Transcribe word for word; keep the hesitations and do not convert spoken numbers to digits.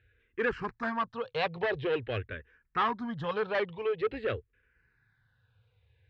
এরা সপ্তাহে মাত্র একবার জল পাল্টায়, তাও তুমি জলের রাইডগুলো যেতে চাও?